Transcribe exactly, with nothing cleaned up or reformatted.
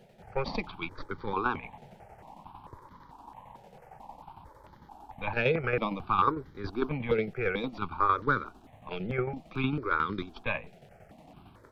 for six weeks before lambing. The hay made on the farm is given during periods of hard weather, on new, clean ground each day.